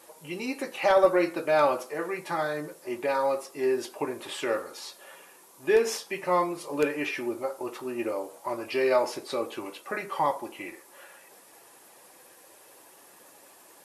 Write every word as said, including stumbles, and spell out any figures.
You need to calibrate the balance every time a balance is put into service. This becomes a little issue with, with Toledo on the J L six oh two. It's pretty complicated.